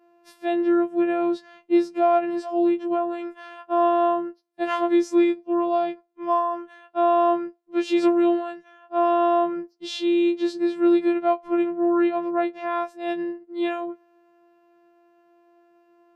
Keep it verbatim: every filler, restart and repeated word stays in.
Defender of widows, is God in his holy dwelling. Um, and obviously, Lorelai, mom, um, but she's a real one. Um, she just is really good about putting Rory on the right path, and, you know,